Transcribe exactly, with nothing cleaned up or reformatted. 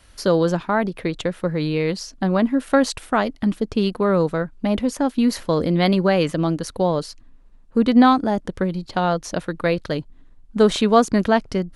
So was a hardy creature for her years, and when her first fright and fatigue were over, made herself useful in many ways among the squaws, who did not let the pretty child suffer greatly, though she was neglected